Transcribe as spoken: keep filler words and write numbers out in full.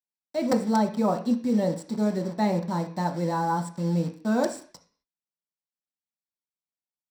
It was like your impudence to go to the bank like that without asking me first.